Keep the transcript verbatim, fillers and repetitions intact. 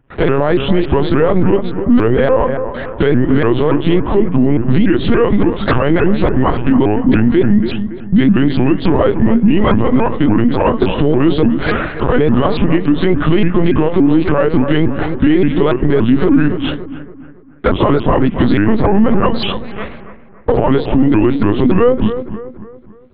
Der weiß nicht, was werden wird, wenn er, denn wer solche tun, wie es werden wird, keine Angst macht über den Wind, den Wind zurückzuhalten und niemand macht über den Tag des Todes. Keine Entlassen gibt es den Krieg und die Gottlosigkeit und den Wenigkeiten, der sie verübt. Das alles habe ich gesehen und habe mein Herz. Auf alles tun, du bist, was du wirst.